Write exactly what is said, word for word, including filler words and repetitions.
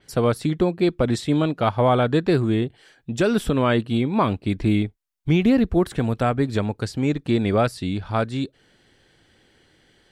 सभा सीटों के परिसीमन का हवाला देते हुए जल्द सुनवाई की मांग की थी। मीडिया रिपोर्ट्स के मुताबिक जम्मू कश्मीर के निवासी हाजी